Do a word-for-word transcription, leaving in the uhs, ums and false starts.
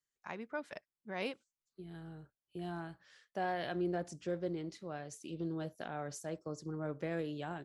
ibuprofen, right? Yeah. Yeah. That, I mean, that's driven into us even with our cycles when we're very young.